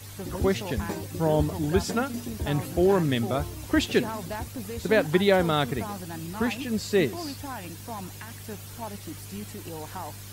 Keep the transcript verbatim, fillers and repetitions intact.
question from listener and forum member Christian. It's about video marketing. Christian says,